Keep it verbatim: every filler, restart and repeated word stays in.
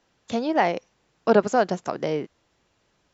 can you like oh the person will just stop there